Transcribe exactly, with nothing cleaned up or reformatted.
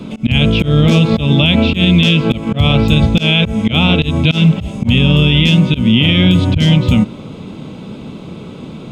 Natural selection is the process that got it done. Millions of years turned some